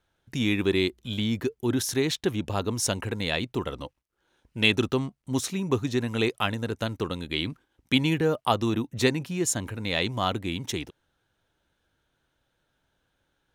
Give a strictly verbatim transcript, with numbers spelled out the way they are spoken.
ത്തിയേഴ് വരെ ലീഗ് ഒരു ശ്രേഷ്ഠവിഭാഗം സംഘടനയായി തുടർന്നു, നേതൃത്വം മുസ്ലീം ബഹുജനങ്ങളെ അണിനിരത്താൻ തുടങ്ങുകയും പിന്നീട് അത് ഒരു ജനകീയ സംഘടനയായി മാറുകയും ചെയ്തു.